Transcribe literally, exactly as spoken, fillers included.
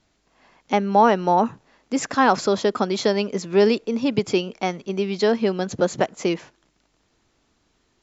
and more and more this kind of social conditioning is really inhibiting an individual human's perspective